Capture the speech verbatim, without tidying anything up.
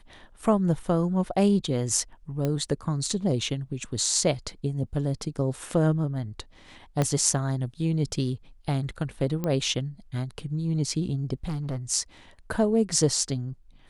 From the foam of ages rose the constellation which was set in the political firmament as a sign of unity and confederation and community independence, coexisting